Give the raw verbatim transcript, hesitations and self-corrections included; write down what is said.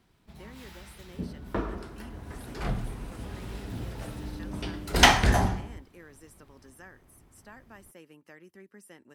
They're your destination for unbeatable savings, premium gifts to show science, and irresistible desserts. Start by saving thirty-three percent with